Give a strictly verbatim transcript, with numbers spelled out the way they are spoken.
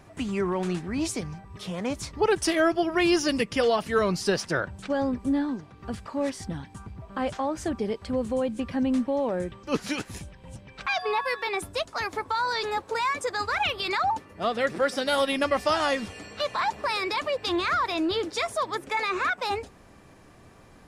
be your only reason, can it? What a terrible reason to kill off your own sister. Well, no, of course not. I also did it to avoid becoming bored. I've never been a stickler for following a plan to the letter, you know? Oh, there's personality number five. If I planned everything out and knew just what was gonna happen,